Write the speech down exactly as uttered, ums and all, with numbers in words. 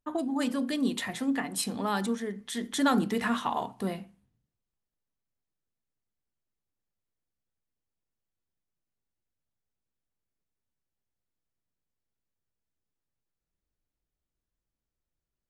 他会不会就跟你产生感情了？就是知知道你对他好，对。